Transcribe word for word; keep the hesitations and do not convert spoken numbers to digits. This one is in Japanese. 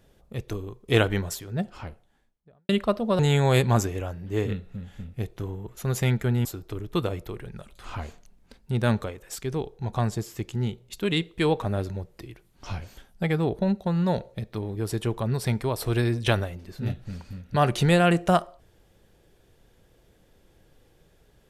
えっと、選びますよね。はい、アメリカとか人をまず選んで、うんうんうんえっと、その選挙人数取ると大統領になると、はい、に段階ですけど、まあ、間接的にひとりいち票は必ず持っている、はい、だけど香港の、えっと、行政長官の選挙はそれじゃないんですね、うんうんうんまあ、ある決められた